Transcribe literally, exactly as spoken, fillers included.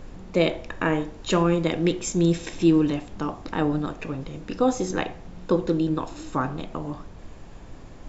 that I join that makes me feel left out I will not join them because it's like totally not fun at all